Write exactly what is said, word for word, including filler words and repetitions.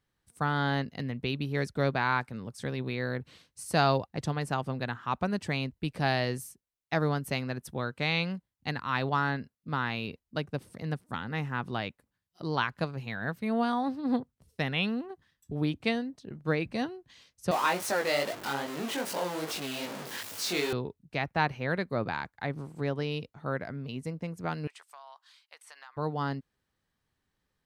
front, and then baby hairs grow back and it looks really weird. So I told myself I'm going to hop on the train because everyone's saying that it's working. And I want my, like the in the front, I have like a lack of hair, if you will, thinning, weakened, breaking. So I started a Nutrafol routine to get that hair to grow back. I've really heard amazing things about Nutrafol. It's the number one